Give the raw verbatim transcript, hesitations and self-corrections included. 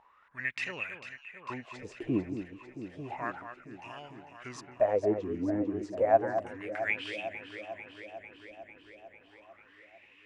When Attila reached his peak, he had all his baggage and weapons gathered in a great sheet.